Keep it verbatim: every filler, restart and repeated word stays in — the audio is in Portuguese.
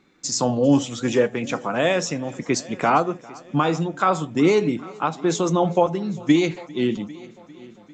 se são monstros que de repente aparecem, não fica explicado, mas no caso dele, as pessoas não podem ver ele.